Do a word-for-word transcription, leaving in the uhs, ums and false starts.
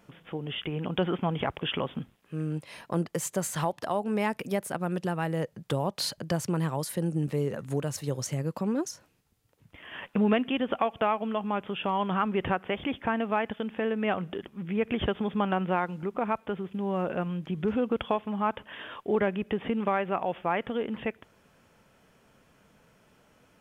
Zone stehen und das ist noch nicht abgeschlossen. Und ist das Hauptaugenmerk jetzt aber mittlerweile dort, dass man herausfinden will, wo das Virus hergekommen ist? Im Moment geht es auch darum, nochmal zu schauen, haben wir tatsächlich keine weiteren Fälle mehr und wirklich, das muss man dann sagen, Glück gehabt, dass es nur ähm, die Büffel getroffen hat oder gibt es Hinweise auf weitere Infektionen?